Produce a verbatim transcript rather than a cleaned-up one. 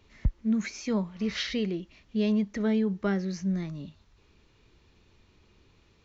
ну все решили я не твою базу знаний